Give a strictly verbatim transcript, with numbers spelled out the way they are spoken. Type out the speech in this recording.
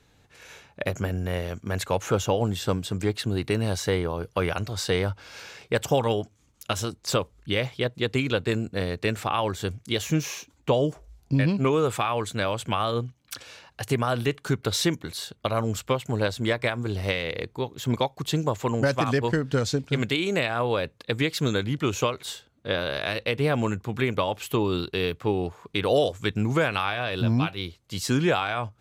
at man, øh, man skal opføre sig ordentligt som, som virksomhed i den her sag og, og i andre sager. Jeg tror dog, altså, så ja, jeg, jeg deler den, øh, den forargelse. Jeg synes dog, mm-hmm. at noget af forargelsen er også meget, altså det er meget letkøbt og simpelt, og der er nogle spørgsmål her, som jeg gerne vil have, som jeg godt kunne tænke mig at få nogle svar på. Hvad er det letkøbt og simpelt? Jamen det ene er jo, at, at virksomheden er lige blevet solgt. Er, er det her mon et problem, der er opstået øh, på et år ved den nuværende ejer, eller mm. var det de tidligere ejere?